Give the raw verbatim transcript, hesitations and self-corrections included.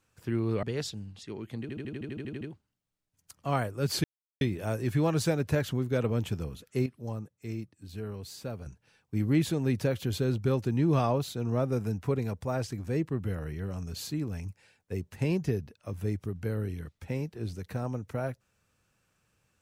through our base and see what we can do. All right, let's see. Uh, if you want to send a text, we've got a bunch of those. eight one eight zero seven. We recently, texter says, built a new house, and rather than putting a plastic vapor barrier on the ceiling, they painted a vapor barrier. Paint is the common practice